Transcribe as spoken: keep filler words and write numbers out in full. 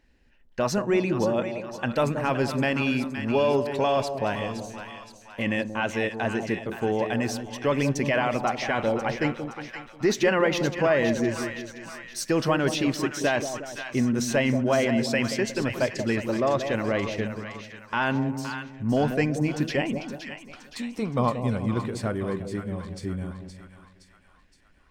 doesn't really work and doesn't have as many world-class players in it as it as it did before, and is struggling to get out of that shadow. I think this generation of players is still trying to achieve success in the same way and the same system effectively as the last generation, and more things need to change. Do you think, Mark, you know, you look at Saudi Arabia, even Argentina,